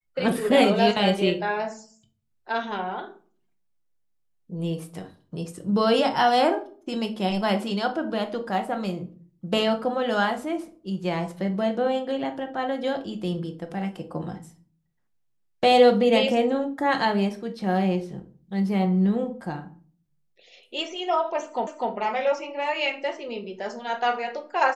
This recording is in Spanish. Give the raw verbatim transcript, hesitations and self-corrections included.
triturado Yo las iba a decir, galletas. Ajá. listo, listo. Voy a ver si me queda igual. Si no, pues voy a tu casa, me veo cómo lo haces y ya después vuelvo, vengo y la preparo yo y te invito para que comas. Pero mira que Listo. nunca había escuchado eso. O sea, nunca. Y si no, pues com- cómprame los ingredientes y me invitas una tarde a tu casa